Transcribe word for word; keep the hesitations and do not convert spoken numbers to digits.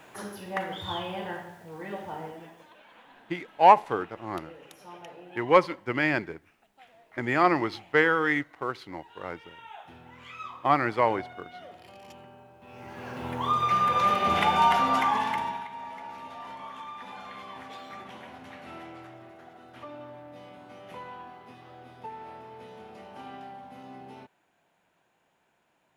Since you have a pianner, a real pianner. He offered honor. It wasn't demanded. And the honor was very personal for Isaiah. Honor is always personal.